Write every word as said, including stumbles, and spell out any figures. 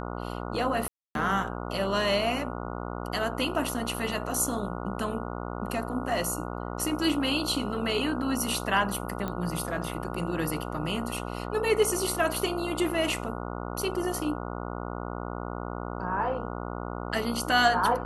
E a U F A, ela é, ela tem bastante vegetação. Então, o que acontece? Simplesmente, no meio dos estrados, porque tem alguns estrados que tu pendura os equipamentos, no meio desses estrados tem ninho de vespa. Simples assim. Ai. A gente tá... Ai, tipo,